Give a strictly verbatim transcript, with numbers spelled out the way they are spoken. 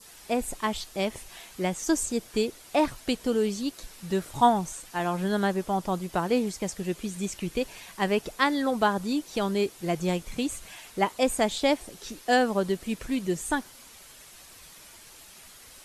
S H F, la Société herpétologique de France. Alors je n'en avais pas entendu parler jusqu'à ce que je puisse discuter avec Anne Lombardi qui en est la directrice, la S H F qui œuvre depuis plus de cinq